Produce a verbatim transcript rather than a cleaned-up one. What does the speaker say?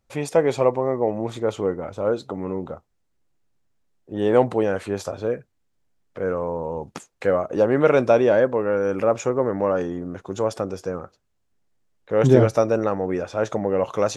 Fiesta que solo ponga como música sueca, ¿sabes? Como nunca. Y he ido a un puñado de fiestas, ¿eh? Pero, pf, qué va. Y a mí me rentaría, ¿eh? Porque el rap sueco me mola y me escucho bastantes temas. Creo que estoy Ya. bastante en la movida, ¿sabes? Como que los clásicos.